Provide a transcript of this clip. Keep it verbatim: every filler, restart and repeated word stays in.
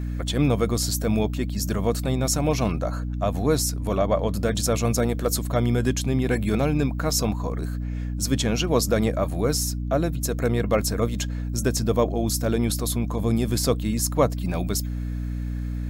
nowego systemu opieki zdrowotnej na samorządach. A W S wolała oddać zarządzanie placówkami medycznymi regionalnym kasom chorych. Zwyciężyło zdanie A W S, ale wicepremier Balcerowicz zdecydował o ustaleniu stosunkowo niewysokiej składki na ubezpieczenie.